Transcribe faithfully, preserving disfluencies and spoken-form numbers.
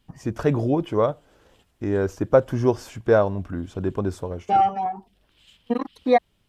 c'est très gros, tu vois. Et euh, c'est pas toujours super non plus. Ça dépend des soirées, je trouve. Non, non. Nous qui